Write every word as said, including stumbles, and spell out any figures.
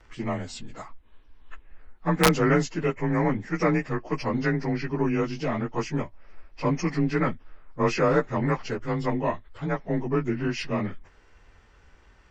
비난했습니다. 한편 젤렌스키 대통령은 휴전이 결코 전쟁 종식으로 이어지지 않을 것이며 전투 중지는 러시아의 병력 재편성과 탄약 공급을 늘릴 시간을